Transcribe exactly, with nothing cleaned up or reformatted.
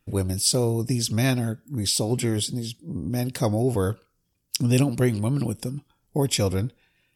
women. So these men are, these soldiers and these men come over and they don't bring women with them or children.